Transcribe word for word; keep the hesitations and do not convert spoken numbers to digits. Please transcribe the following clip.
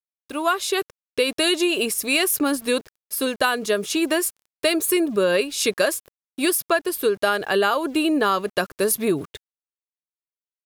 ترٛواہ شیتھ تیتأجی عیسوی یس منٛز دِیُت سلطان جمشیدس تٔمۍ سٕنٛدۍ بٲے شکست یُس پتہٕ سلطان علاؤالدین ناوٕ تختس بیوٗٹھ۔